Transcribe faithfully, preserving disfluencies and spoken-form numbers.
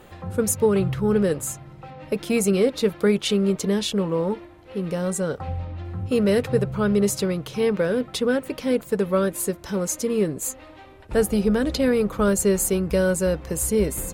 from sporting tournaments, accusing it of breaching international law in Gaza. He met with the Prime Minister in Canberra to advocate for the rights of Palestinians as the humanitarian crisis in Gaza persists.